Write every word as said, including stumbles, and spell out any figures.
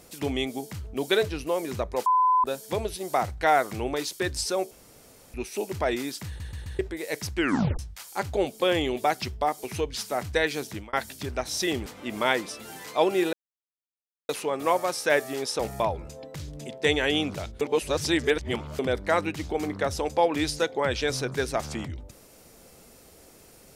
Domingo, no Grandes Nomes da Propaganda, vamos embarcar numa expedição do sul do país. Experience. Acompanhe um bate-papo sobre estratégias de marketing da Siemens e mais. A Unilever tem sua nova sede em São Paulo. E tem ainda o mercado de comunicação paulista com a agência Desafio.